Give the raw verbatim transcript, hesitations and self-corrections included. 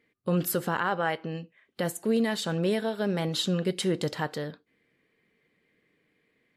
um zu verarbeiten, dass Guinness schon mehrere Menschen getötet hatte.